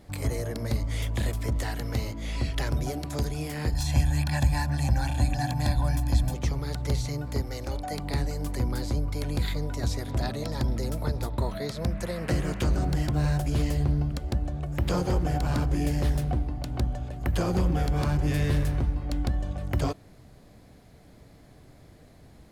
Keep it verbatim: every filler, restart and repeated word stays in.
quererme, respetarme. También podría ser recargable, no arreglarme a golpes, mucho más decente, menos decadente, más inteligente, acertar el andén cuando coges un tren. Pero todo me va bien, todo me va bien, todo me va bien.